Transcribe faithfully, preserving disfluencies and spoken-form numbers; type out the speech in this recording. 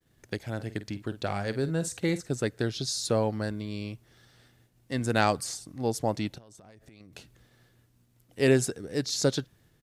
they kind of take a deeper dive in this case, because like there's just so many ins and outs, little small details. I think it is it's such a